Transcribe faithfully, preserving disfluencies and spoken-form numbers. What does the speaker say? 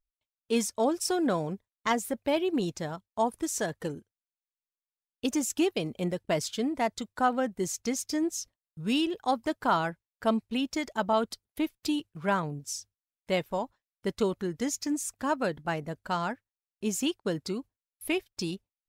is also known as the perimeter of the circle. It is given in the question that to cover this distance, wheel of the car completed about fifty rounds. Therefore, the total distance covered by the car is equal to fifty